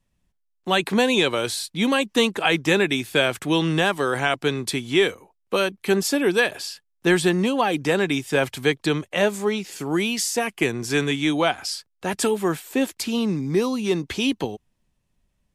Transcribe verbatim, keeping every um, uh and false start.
Like many of us, you might think identity theft will never happen to you. But consider this. There's a new identity theft victim every three seconds in the U S. That's over fifteen million people.